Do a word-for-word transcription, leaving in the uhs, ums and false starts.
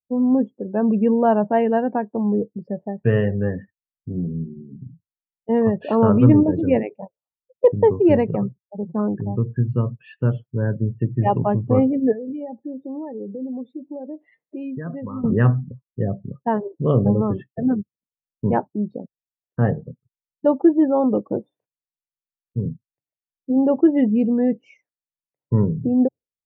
Sunmuştur. Ben bu yıllara, sayılara taktım bu, bu sefer. B M. Hmm. Evet ama bilinmesi gereken. Gitmesi gereken kanka. bin dokuz yüz altmışlar veya bin sekiz yüz otuzlar. Ya bak sen şimdi öyle yapıyorsun var ya, benim o şıkları değiştirelim. Yapma, yapma, yapma. Tamam, tamam, tamam. Yapmayacağım. Hayır. dokuz yüz on dokuz. Hı. bin dokuz yüz yirmi üç. Hı. bin dokuz